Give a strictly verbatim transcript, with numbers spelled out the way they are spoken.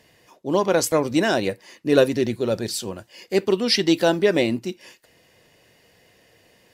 un'opera straordinaria nella vita di quella persona e produce dei cambiamenti